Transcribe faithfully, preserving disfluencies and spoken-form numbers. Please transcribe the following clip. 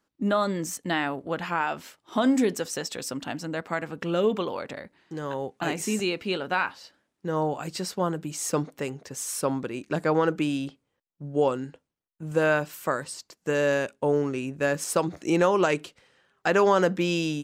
nuns now would have hundreds of sisters sometimes, and they're part of a global order. No. And I, I see the appeal of that. No, I just want to be something to somebody. Like, I want to be one, the first, the only, the something, you know, like, I don't want to be